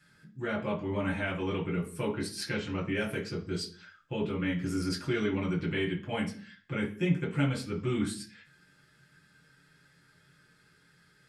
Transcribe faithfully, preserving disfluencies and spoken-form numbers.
wrap up, we want to have a little bit of focused discussion about the ethics of this whole domain, because this is clearly one of the debated points. But I think the premise of the boost